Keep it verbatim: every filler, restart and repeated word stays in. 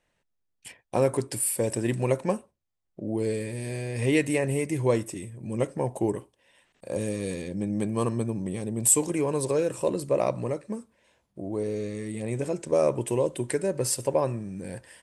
انا كنت في تدريب ملاكمة، وهي دي يعني هي دي هوايتي، ملاكمة وكورة. آه، من من من من- يعني من صغري وانا صغير خالص بلعب ملاكمة. ويعني دخلت بقى بطولات وكده، بس طبعا